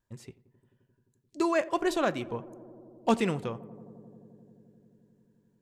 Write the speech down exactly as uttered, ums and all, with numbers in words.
Sì. Due, ho preso la tipo. Ho tenuto.